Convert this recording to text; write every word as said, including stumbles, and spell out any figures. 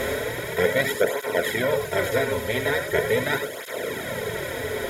Aquesta formació es denomina catena.